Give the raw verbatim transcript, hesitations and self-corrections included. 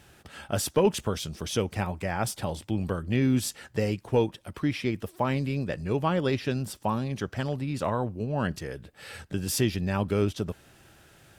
A spokesperson for SoCalGas tells Bloomberg News they, quote, appreciate the finding that no violations, fines, or penalties are warranted. The decision now goes to the